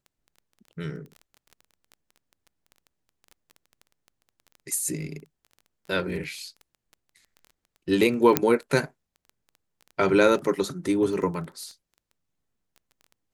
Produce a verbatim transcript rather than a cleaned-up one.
Mm, Dice, a ver, lengua muerta hablada por los antiguos romanos.